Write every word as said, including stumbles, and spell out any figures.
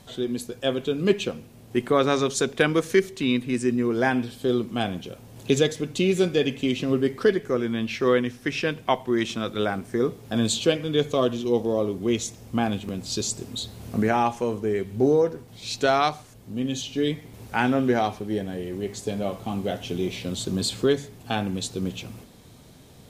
Actually, Mister Everton Mitchum, because as of September fifteenth, he's a new landfill manager. His expertise and dedication will be critical in ensuring efficient operation at the landfill and in strengthening the authority's overall waste management systems. On behalf of the board, staff, ministry, and on behalf of the N I A, we extend our congratulations to Miz Frith and Mister Mitchum.